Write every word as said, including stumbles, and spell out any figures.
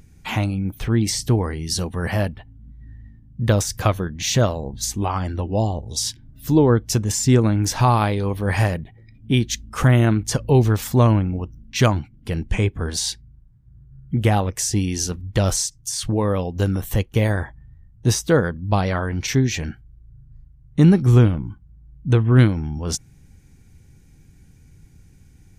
hanging three stories overhead. Dust-covered shelves line the walls, floor to the ceilings high overhead, each crammed to overflowing with junk and papers. Galaxies of dust swirled in the thick air, disturbed by our intrusion. In the gloom, the room was